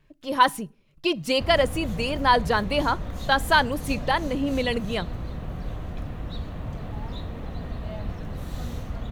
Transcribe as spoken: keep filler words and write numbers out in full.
ਕਿਹਾ ਸੀ ਕੀ ਜੇਕਰ ਅਸੀਂ ਦੇਰ ਨਾਲ ਜਾਂਦੇ ਹਾਂ ਤਾਂ ਸਾਨੂੰ ਸੀਟਾਂ ਨਹੀਂ ਮਿਲਣਗੀਆਂ।